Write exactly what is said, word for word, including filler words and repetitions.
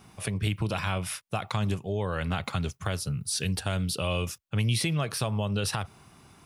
I think people that have that kind of aura and that kind of presence in terms of, I mean, you seem like someone that's happy